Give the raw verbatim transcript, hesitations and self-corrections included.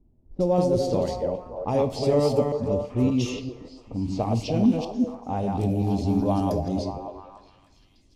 So what's the story here? I observed the preach consumption. I've been using one of these